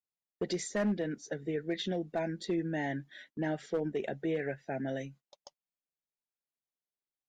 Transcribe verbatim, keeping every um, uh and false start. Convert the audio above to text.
The descendants of the original Bantu men now form the Abira family.